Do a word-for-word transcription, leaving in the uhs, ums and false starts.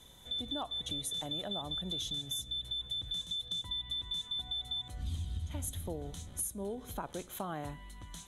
did not produce any alarm conditions. Test four. Small fabric fire.